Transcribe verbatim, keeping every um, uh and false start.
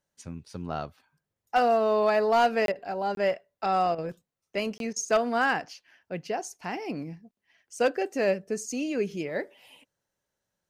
some some love. Oh, I love it. I love it. Oh, thank you so much. Oh, Jess Pang. So good to, to see you here.